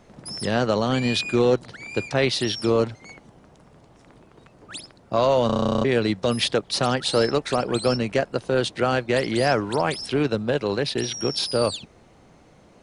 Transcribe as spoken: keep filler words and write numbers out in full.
Yeah, the line is good. The pace is good. Oh, really bunched up tight, so it looks like we're going to get the first drive gate. Yeah, right through the middle. This is good stuff.